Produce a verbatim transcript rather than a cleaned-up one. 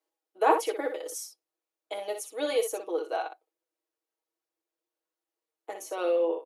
that's your purpose. And it's really as simple as that. And so